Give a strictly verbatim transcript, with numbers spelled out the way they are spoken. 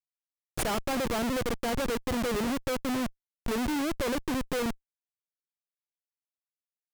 சாப்பாடு வாங்குவதற்காக வைத்திருந்த எலுமிச்சையை எங்கேயோ தொலைத்து விட்டேன்.